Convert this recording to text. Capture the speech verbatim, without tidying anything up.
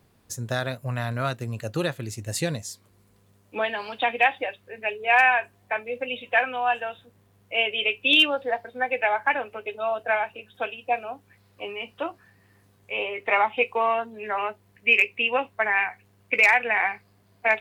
presentar una nueva tecnicatura. Felicitaciones. Bueno, muchas gracias. En realidad también felicitar, ¿no?, a los eh, directivos y las personas que trabajaron, porque no trabajé solita, ¿no?, en esto. Eh, trabajé con los directivos para crear la